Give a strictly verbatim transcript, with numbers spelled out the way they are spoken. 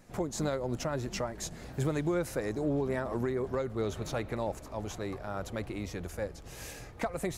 Point to note on the transit tracks is when they were fitted, all the outer road wheels were taken off, obviously uh, to make it easier to fit. A couple of things